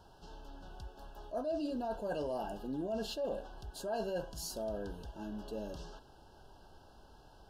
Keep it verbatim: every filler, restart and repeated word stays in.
Or maybe you're not quite alive and you want to show it. Try the, sorry, I'm dead.